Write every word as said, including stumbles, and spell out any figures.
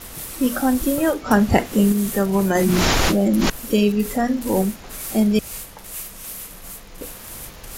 He continued contacting the woman when they returned home, and they